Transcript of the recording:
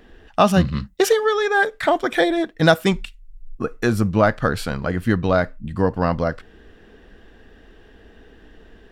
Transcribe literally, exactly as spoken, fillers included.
I was like, mm-hmm. is it really that complicated? And I think as a black person, like if you're black, you grow up around black people,